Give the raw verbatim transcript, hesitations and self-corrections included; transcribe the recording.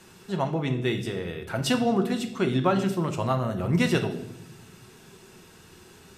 방법인데 이제 단체 보험을 퇴직 후에 일반 실손으로 전환하는 연계제도